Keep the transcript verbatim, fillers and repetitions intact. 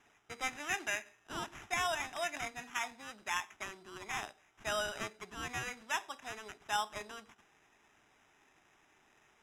Because remember, each cell in an organism has the exact same D N A. So if the D N A is replicating itself, it needs